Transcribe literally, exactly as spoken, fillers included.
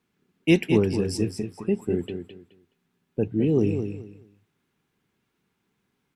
It was as if it quivered, but really...